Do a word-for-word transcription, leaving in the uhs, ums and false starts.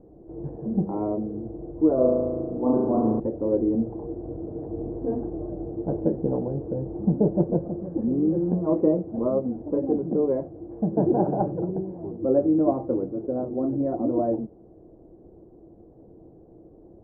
um, who else? One and one is checked already in. Yeah. I checked in on Wednesday. mm, okay, well, check-in is still there. But let me know afterwards. I still have one here, otherwise...